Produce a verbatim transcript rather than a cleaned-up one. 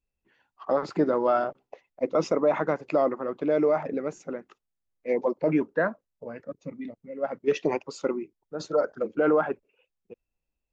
خلاص كده هو هيتأثر بأي حاجة هتطلع له. فلو طلع له واحد اللي مثلا آه، بلطجي وبتاع، هو هيتأثر بيه. لو طلع له واحد بيشتم هيتأثر بيه. في نفس الوقت لو طلع له واحد